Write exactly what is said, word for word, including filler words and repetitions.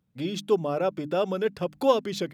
ગીચ તો મારા પિતા મને ઠપકો આપી શકે.